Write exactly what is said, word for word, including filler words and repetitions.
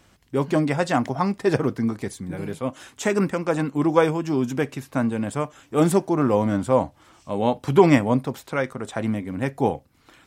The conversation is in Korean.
몇 경기 하지 않고 황태자로 등극했습니다. 네. 그래서 최근 평가전 우루과이, 호주, 우즈베키스탄전에서 연속골을 넣으면서 부동의 원톱 스트라이커로 자리매김을 했고